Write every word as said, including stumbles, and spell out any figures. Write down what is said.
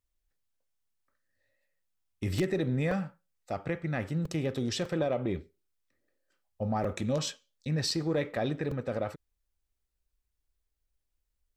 Ιδιαίτερη μνήα θα πρέπει να γίνει και για τον Ιουσέφ El Arabi. Ο Μαροκινός είναι σίγουρα η καλύτερη μεταγραφή